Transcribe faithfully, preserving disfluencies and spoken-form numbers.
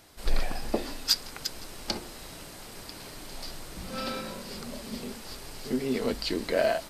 Me, what you got?